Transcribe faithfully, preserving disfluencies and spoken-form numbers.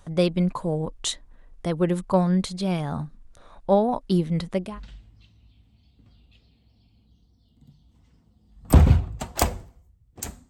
Had they been caught, they would have gone to jail, or even to the gallows.